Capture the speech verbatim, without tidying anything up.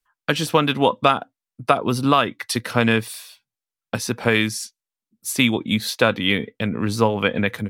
I just wondered what that that was like to kind of, I suppose, see what you study and resolve it in a kind of